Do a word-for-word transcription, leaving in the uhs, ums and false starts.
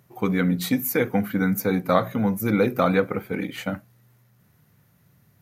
Di amicizia e confidenzialità che Mozilla Italia preferisce.